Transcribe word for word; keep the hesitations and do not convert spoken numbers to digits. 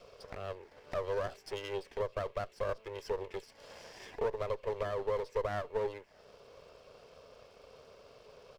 um, over the last two years, because I felt baptised, and you sort of just automatically know what it's about, where you